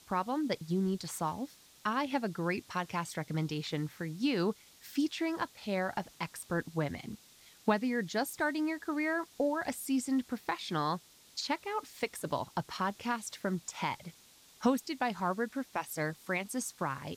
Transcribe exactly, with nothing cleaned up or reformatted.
problem that you need to solve? I have a great podcast recommendation for you featuring a pair of expert women. Whether you're just starting your career or a seasoned professional, check out Fixable, a podcast from TED. Hosted by Harvard professor Frances Frei